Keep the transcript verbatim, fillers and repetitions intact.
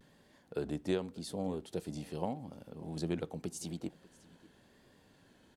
euh, des termes qui sont tout à fait différents. Vous avez de la compétitivité.